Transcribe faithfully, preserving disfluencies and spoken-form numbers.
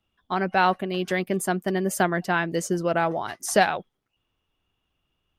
on a balcony drinking something in the summertime. This is what I want. So